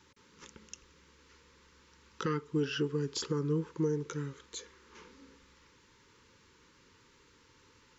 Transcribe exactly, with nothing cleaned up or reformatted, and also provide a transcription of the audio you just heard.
как выживать слону в майнкрафте